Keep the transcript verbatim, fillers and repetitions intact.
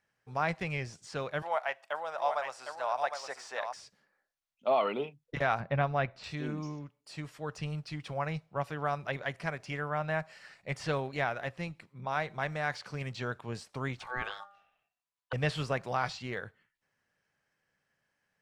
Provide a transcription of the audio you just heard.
My thing is, so everyone, I, everyone, all my listeners know I'm like six six. Oh, really? Yeah, and I'm like two, two fourteen, two twenty, roughly around. I, I kind of teeter around that, and so yeah, I think my my max clean and jerk was three thirty, and this was like last year.